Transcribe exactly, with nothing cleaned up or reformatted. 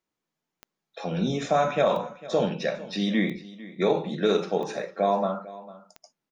统一发票中奖几率有比乐透彩高吗？